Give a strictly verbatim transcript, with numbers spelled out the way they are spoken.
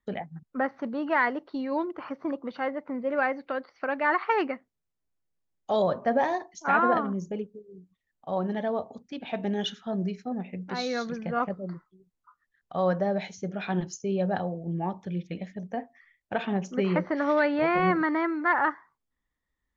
في الاهل. بس بيجي عليكي يوم تحسي انك مش عايزه تنزلي وعايزه تقعدي تتفرجي على حاجه. اه ده بقى السعاده بقى اه بالنسبه لي فين. اه ان انا اروق اوضتي، بحب ان انا اشوفها نظيفه، ما ايوه بحبش الكركبه بالظبط. اللي فيها. اه ده بحس براحه نفسيه بقى، والمعطر اللي في الاخر ده راحه نفسيه. بتحس ان هو ياه اه ما انام بقى.